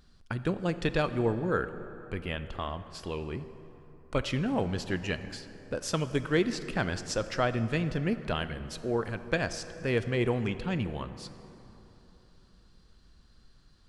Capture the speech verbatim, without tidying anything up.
"I don't like to doubt your word," began Tom slowly, "but you know, Mister Jenks, that some of the greatest chemists have tried in vain to make diamonds, or at best, they have made only tiny ones."